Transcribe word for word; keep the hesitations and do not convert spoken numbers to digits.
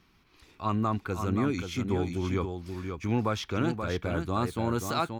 anlam kazanıyor, anlam içi kazanıyor, dolduruluyor. Içi dolduruluyor. Cumhurbaşkanı, Cumhurbaşkanı Tayyip Erdoğan Tayyip sonrası Erdoğan, AK